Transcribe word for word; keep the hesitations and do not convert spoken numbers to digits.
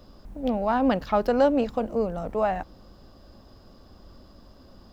หนูว่าเหมือนเขาจะเริ่มมีคนอื่นแล้วด้วยอะ